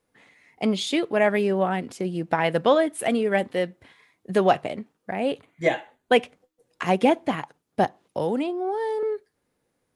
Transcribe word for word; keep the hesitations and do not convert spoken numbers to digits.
and shoot whatever you want till you buy the bullets and you rent the the weapon, right? Yeah. Like, I get that, but owning one,